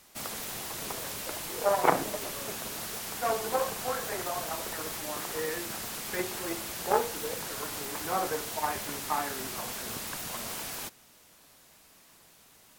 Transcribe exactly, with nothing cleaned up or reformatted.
Um, so the most important thing about healthcare reform is basically most of it, or none of it applies to entire healthcare.